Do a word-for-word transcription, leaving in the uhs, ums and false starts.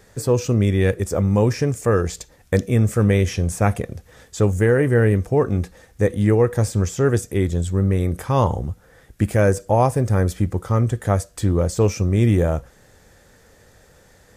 Social media, it's emotion first and information second. So very, very important that your customer service agents remain calm, because oftentimes people come to, to uh, social media